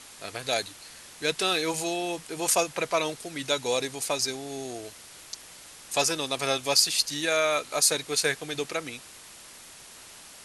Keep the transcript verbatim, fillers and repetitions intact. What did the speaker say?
É verdade. Yatan, eu vou, eu vou fa- preparar uma comida agora e vou fazer o. Fazer não, na verdade, vou assistir a, a série que você recomendou pra mim.